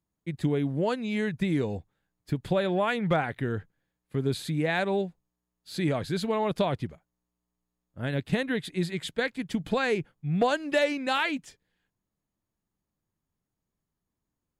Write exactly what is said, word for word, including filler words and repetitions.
to a one-year deal to play linebacker for the Seattle Seahawks. This is what I want to talk to you about. All right, now, Kendricks is expected to play Monday night.